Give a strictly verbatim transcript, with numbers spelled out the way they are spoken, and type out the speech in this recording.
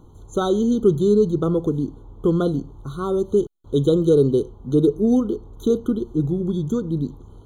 sa yihi to jereji Bamako ɗi to Mali hawete e jangere nde gede urde cettude e gubuji joɗɗiɗi